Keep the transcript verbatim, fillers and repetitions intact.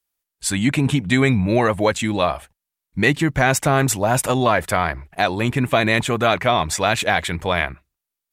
so you can keep doing more of what you love. Make your pastimes last a lifetime at Lincoln Financial dot com slash action plan.